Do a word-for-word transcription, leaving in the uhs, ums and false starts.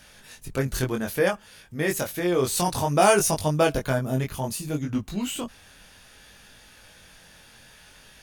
C'est pas une très bonne affaire, mais ça fait euh, cent trente balles. cent trente balles, t'as quand même un écran de six virgule deux pouces.